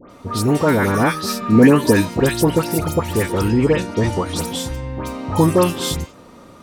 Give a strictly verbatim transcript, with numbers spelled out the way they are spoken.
nunca ganará menos del tres punto cinco por ciento libre de impuestos. Juntos